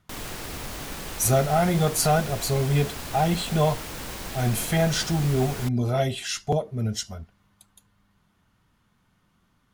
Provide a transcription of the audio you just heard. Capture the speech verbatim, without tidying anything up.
Seit einiger Zeit absolviert Eichner ein Fernstudium im Bereich Sportmanagement.